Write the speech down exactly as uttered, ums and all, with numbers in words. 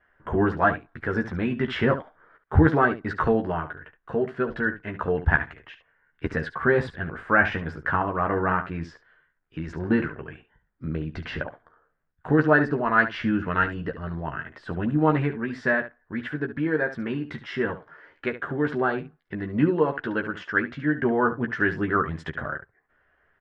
Coors Light, because it's made to chill. Coors Light is cold lagered, cold filtered, and cold packaged. It's as crisp and refreshing as the Colorado Rockies. It is literally made to chill. Coors Light is the one I choose when I need to unwind. So when you want to hit reset, reach for the beer that's made to chill. Get Coors Light in the new look delivered straight to your door with Drizzly or Instacart.